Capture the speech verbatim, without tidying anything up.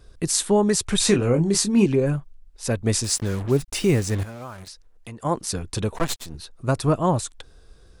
"It's for Miss Priscilla and Miss Amelia," said Missus Snow with tears in her eyes, in answer to the questions that were asked.